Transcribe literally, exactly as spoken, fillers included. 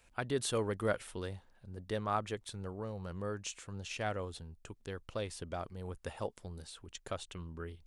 I did so regretfully, and the dim objects in the room emerged from the shadows and took their place about me with the helpfulness which custom breeds.